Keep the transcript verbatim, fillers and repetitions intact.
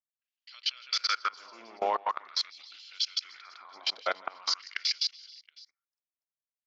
Katja ist seit dem frühen Morgen an das Mikrofest und hat auch nicht ein Wort gegessen.